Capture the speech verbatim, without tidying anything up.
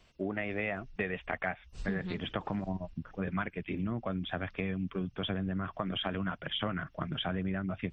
una idea de destacar. Es uh-huh. decir, esto es como de marketing, ¿no? Cuando sabes que un producto se vende más cuando sale una persona, cuando sale mirando hacia